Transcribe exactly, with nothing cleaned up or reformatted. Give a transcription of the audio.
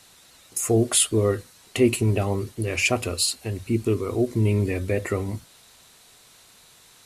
folks were taking down their shutters and people were opening their bedroom